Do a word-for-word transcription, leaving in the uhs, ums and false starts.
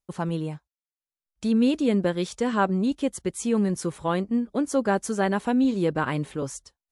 Familie. Die Medienberichte haben Nikits Beziehungen zu Freunden und sogar zu seiner Familie beeinflusst.